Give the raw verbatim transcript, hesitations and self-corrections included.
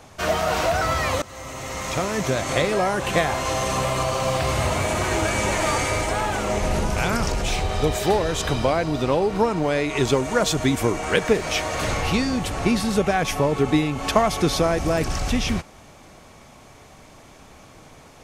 Time to hail our cat. Ouch! The force combined with an old runway is a recipe for rippage. Huge pieces of asphalt are being tossed aside like tissue